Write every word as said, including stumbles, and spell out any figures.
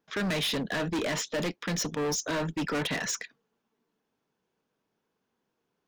affirmation of the aesthetic principles of the grotesque.